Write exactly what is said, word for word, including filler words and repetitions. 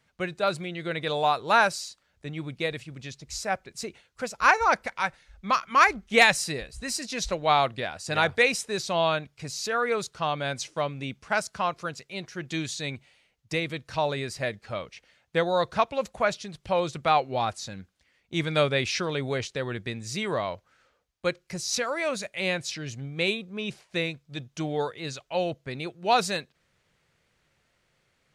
but it does mean you're going to get a lot less than you would get if you would just accept it. See, Chris, I thought I, my my guess is, this is just a wild guess, and yeah. I base this on Caserio's comments from the press conference introducing David Culley as head coach. There were a couple of questions posed about Watson, even though they surely wished there would have been zero. But Caserio's answers made me think the door is open. It wasn't,